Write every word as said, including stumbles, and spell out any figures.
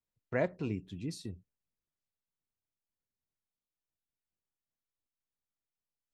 Preply, tu disse?